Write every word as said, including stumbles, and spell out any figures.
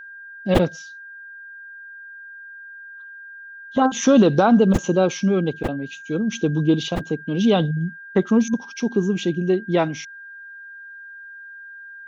Evet. Yani şöyle ben de mesela şunu örnek vermek istiyorum. İşte bu gelişen teknoloji yani teknoloji çok, çok hızlı bir şekilde yani